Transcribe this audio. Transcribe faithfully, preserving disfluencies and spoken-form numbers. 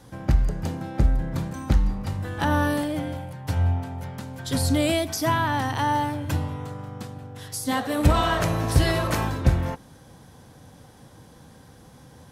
I just need time. Snapping one, two.